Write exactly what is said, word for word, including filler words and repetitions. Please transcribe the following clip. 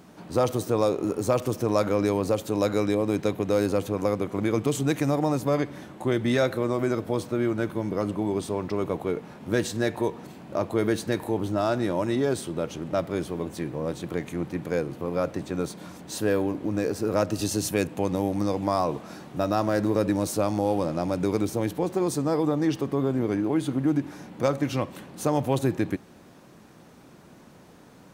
zašto ste, zašto ste lagali ovo, zašto ste lagali ono i tako dalje, zašto ste lagali reklamirali. To su neke normalne stvari koje bi ja kao novinar postavio u nekom razgovoru sa ovom čovjeku, ako je već neko, ako je već neko obznanio. Oni jesu, znači, napravi svoju vakcinu, ona će prekinuti prenos, vratit će nas sve, u, ne, vratit će se svet ponovo u normalu. Na nama je da uradimo samo ovo, na nama je da uradimo samo. Ispostavilo se naravno da ništa od toga nije uradio. Ovi su ljudi praktično samo postavite pitanje.